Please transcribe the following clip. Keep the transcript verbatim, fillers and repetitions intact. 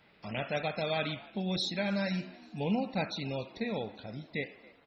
あなた方は律法を知らない者たちの手を借りて、